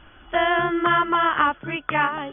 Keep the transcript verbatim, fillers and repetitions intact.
Mama Africa.